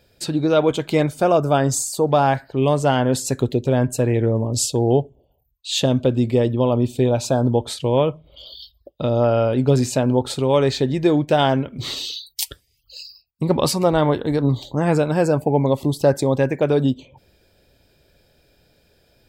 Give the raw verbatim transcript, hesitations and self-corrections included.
hogy igazából csak ilyen feladvány szobák lazán összekötött rendszeréről van szó, sem pedig egy valamiféle sandboxról, uh, igazi sandboxról, és egy idő után inkább azt mondanám, hogy nehezen, nehezen fogom meg a frusztrációmat játékkal, de hogy így